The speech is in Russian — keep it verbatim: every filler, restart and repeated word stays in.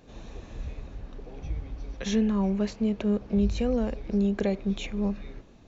жена у вас нету ни тела ни играть ничего